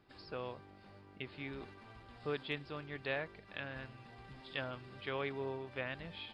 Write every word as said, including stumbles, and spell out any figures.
So if you put Jinzo in your deck, and um, Joey will vanish,